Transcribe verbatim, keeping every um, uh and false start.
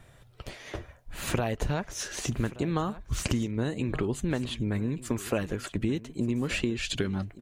Freitags sieht man immer Muslime in großen Menschenmengen zum Freitagsgebet in die Moschee strömen.